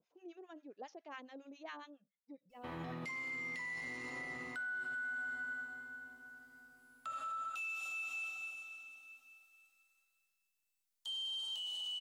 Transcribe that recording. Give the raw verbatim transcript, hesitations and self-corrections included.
พรุ่งนี้เป็นวันหยุดราชการนะรู้หรือยังหยุดยาว